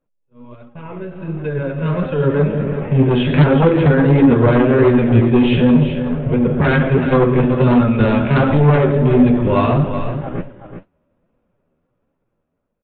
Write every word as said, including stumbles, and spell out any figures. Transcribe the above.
So uh, Thomas is the, Thomas Urban. He's a Chicago attorney, he's a writer, he's a musician with a practice focused on uh, copyright music law.